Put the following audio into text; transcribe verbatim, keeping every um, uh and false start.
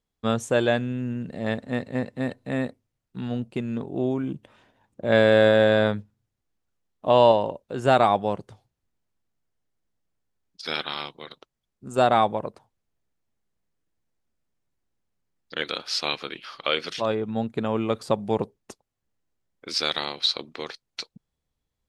مثلا آه آه آه آه آه، ممكن نقول اه, آه زرع برضه. زرعة برضه. زرع برضه. ايه ده صعبة دي، ايفر. طيب ممكن اقول لك سبورت. زرعة وصبرت.